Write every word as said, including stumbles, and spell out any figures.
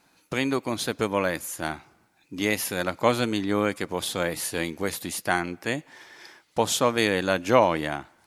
Prendo consapevolezza di essere la cosa migliore che posso essere in questo istante, posso avere la gioia